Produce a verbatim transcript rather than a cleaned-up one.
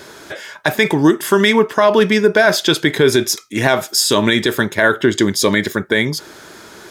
I think Root for me would probably be the best, just because it's you have so many different characters doing so many different things.